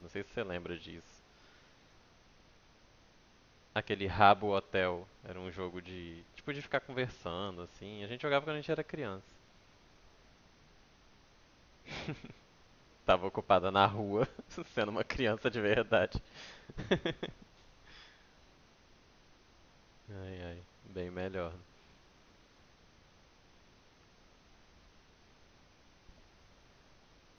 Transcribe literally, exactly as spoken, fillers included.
Não sei se você lembra disso. Aquele Rabo Hotel. Era um jogo de... tipo de ficar conversando, assim. A gente jogava quando a gente era criança. Tava ocupada na rua, sendo uma criança de verdade. Ai, ai. Bem melhor.